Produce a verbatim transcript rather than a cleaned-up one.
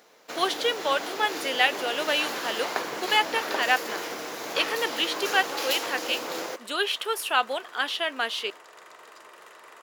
পশ্চিম বর্ধমান জেলার জলবায়ু ভালো, খুব একটা খারাপ না। এখানে বৃষ্টিপাত হয়ে থাকে জ্যৈষ্ঠ, শ্রাবণ, আষাঢ় মাসে।